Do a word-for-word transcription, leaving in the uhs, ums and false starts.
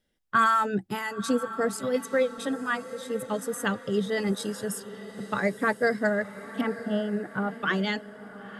Um, and she's a personal inspiration of mine 'cause she's also South Asian, and she's just a firecracker. Her campaign, uh, finance